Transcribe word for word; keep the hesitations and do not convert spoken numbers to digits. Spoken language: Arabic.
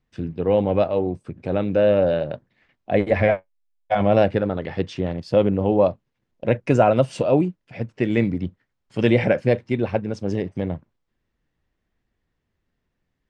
في الدراما بقى وفي الكلام ده، اي حاجه عملها كده ما نجحتش يعني، بسبب ان هو ركز على نفسه قوي في حته الليمبي دي، فضل يحرق فيها كتير لحد الناس ما زهقت منها.